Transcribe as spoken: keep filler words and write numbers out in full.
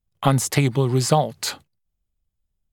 unstable result.